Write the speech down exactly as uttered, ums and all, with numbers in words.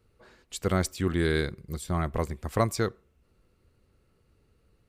четиринадесети юли е националният празник на Франция.